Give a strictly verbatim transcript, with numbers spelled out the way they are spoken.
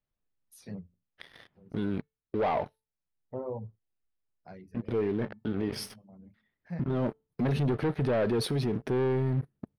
Sí. Entonces, L- wow, pero ahí se ve increíble, listo. normal. No, Melkin, yo creo que ya, ya es suficiente